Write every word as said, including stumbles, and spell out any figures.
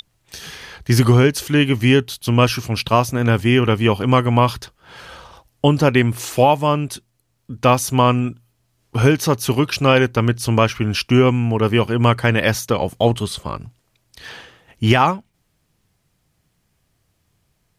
Diese Gehölzpflege wird zum Beispiel von Straßen N R W oder wie auch immer gemacht, unter dem Vorwand, dass man Hölzer zurückschneidet, damit zum Beispiel in Stürmen oder wie auch immer keine Äste auf Autos fahren. Ja,